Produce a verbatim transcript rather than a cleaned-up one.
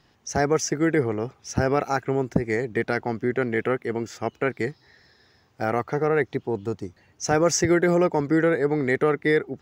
Cyber security হলো cyber আক্রমণ থেকে ডেটা, কম্পিউটার, নেটওয়ার্ক এবং সফটওয়্যারকে রক্ষা করার একটি পদ্ধতি। সাইবার সিকিউরিটি হলো কম্পিউটার এবং নেটওয়ার্কের